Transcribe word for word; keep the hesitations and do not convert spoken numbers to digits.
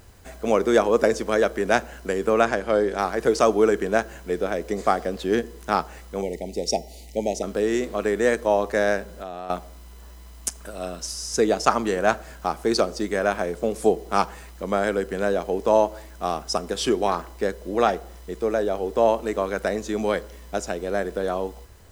咁我哋都有好多弟兄姊妹喺入邊咧，嚟到咧係去啊喺退修會裏邊咧嚟到係敬拜緊主啊！咁我哋感謝神，咁啊神俾我哋呢一個嘅誒誒四日三夜咧啊，非常之嘅咧係豐富啊！咁啊喺裏邊咧有好多啊神嘅説話嘅鼓勵，亦都咧有好多呢個嘅弟兄姊妹一齊嘅咧，亦都有